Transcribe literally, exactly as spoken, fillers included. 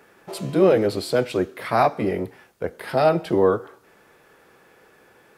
What it's doing is essentially copying the contour